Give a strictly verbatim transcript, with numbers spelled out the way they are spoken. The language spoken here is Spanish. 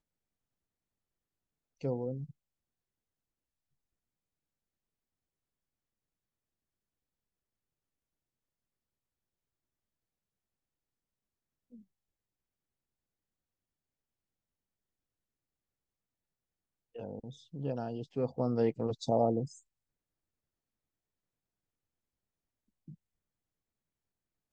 Qué bueno. Ya ves. Ya nada, yo estuve jugando ahí con los chavales.